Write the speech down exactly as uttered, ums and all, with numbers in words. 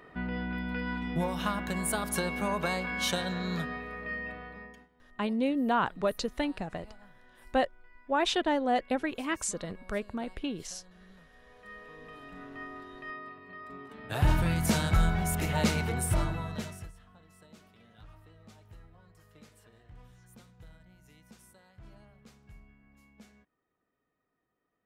What happens after probation? I knew not what to think of it, but why should I let every accident break my peace? Every time I misbehave in someone else's heart is aching, I feel like the one defeated. It's not that easy to say.